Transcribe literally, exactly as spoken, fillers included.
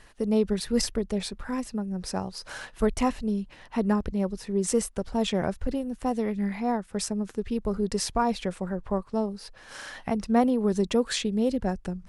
The neighbors whispered their surprise among themselves, for Tephany had not been able to resist the pleasure of putting the feather in her hair for some of the people who despised her for her poor clothes, and many were the jokes she made about them,